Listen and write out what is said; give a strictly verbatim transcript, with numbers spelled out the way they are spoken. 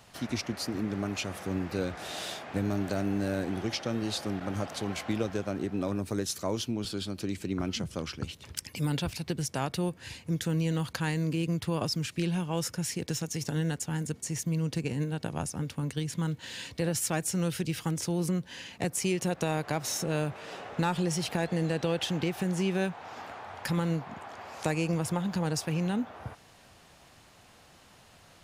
Liegestützen in der Mannschaft. Und äh, wenn man dann äh, im Rückstand ist und man hat so einen Spieler, der dann eben auch noch verletzt raus muss, ist natürlich für die Mannschaft auch schlecht. Die Mannschaft hatte bis dato im Turnier noch kein Gegentor aus dem Spiel heraus kassiert. Das hat sich dann in der zweiundsiebzigsten Minute geändert. Da war es Antoine Griezmann, der das zwei zu null für die Franzosen erzielt hat. Da gab es äh, Nachlässigkeiten in der deutschen Defensive. Kann man dagegen was machen? Kann man das verhindern?